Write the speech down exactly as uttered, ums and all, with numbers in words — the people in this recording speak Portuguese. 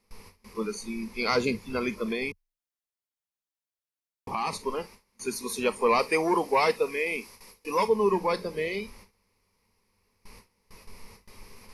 coisa assim. Tem a Argentina ali também. Churrasco, né? Não sei se você já foi lá. Tem o Uruguai também. E logo no Uruguai também